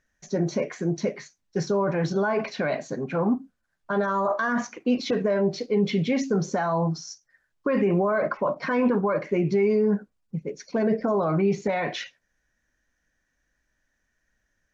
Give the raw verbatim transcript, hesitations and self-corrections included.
in tics and tics disorders like Tourette syndrome, and I'll ask each of them to introduce themselves, where they work, what kind of work they do, if it's clinical or research,